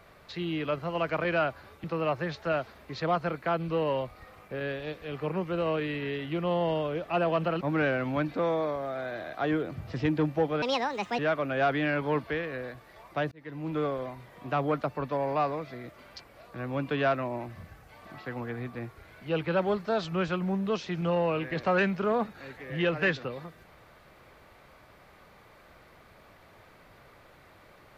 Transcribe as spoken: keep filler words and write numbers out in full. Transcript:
Sí, lanzado la carrera dentro de la cesta y se va acercando eh, el cornúpedo y, y uno ha de aguantar el... Hombre, en el momento eh, hay, se siente un poco de miedo después. Ya cuando ya viene el golpe eh, parece que el mundo da vueltas por todos lados y en el momento ya no, no sé cómo que decirte. Y el que da vueltas no es el mundo, sino el que está dentro el que y el cesto. Dentro.